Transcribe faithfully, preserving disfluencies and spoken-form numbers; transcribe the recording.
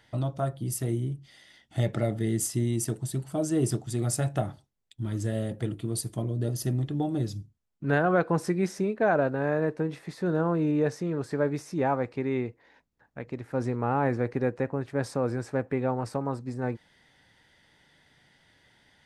anotar aqui isso aí, é para ver se, se eu consigo fazer, se eu consigo acertar. Mas é, pelo que você falou, deve ser muito bom mesmo. Não, vai conseguir sim, cara, né? Não é tão difícil não. E assim, você vai viciar, vai querer, vai querer fazer mais, vai querer até quando estiver sozinho, você vai pegar uma, só umas bisnaguinhas